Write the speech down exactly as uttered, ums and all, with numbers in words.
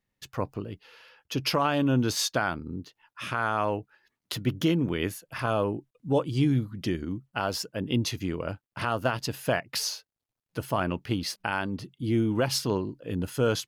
properly, to try and understand how, to begin with, how what you do as an interviewer, how that affects the final piece. And you wrestle in the first